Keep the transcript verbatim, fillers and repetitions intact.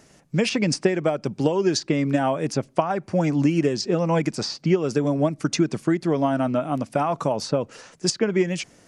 Michigan State about to blow this game now. It's a five-point lead as Illinois gets a steal as they went one for two at the free throw line on the on the foul call. So this is going to be an interesting.